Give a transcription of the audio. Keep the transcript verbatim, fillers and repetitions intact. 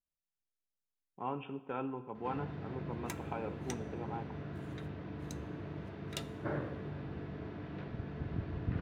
اه انشيلوتي قال له طب وانا، قال له طب ما انتوا حيرتوني كده معاكم.